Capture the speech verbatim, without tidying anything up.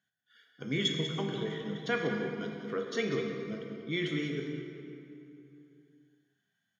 A musical composition of several movements for a single instrument, usually the